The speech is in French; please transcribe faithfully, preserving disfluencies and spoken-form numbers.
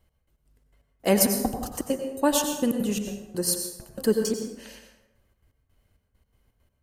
Elles ont remporté trois championnats du Japon de sport prototype.